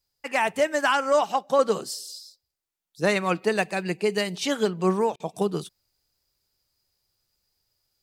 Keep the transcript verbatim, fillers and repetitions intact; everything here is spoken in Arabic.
اعتمد على الروح القدس زي ما قلت لك قبل كده، انشغل بالروح القدس.